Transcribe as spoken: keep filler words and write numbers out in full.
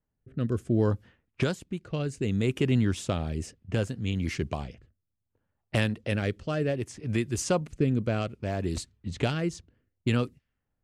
Number four, just because they make it in your size doesn't mean you should buy it. And and I apply that. It's the, the sub thing about that is, is guys, you know,